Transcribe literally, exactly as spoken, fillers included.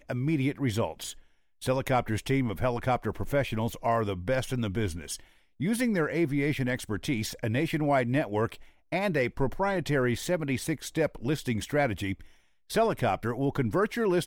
immediate results. Celicopter's team of helicopter professionals are the best in the business. Using their aviation expertise, a nationwide network, and a proprietary seventy-six step listing strategy, Celicopter will convert your listing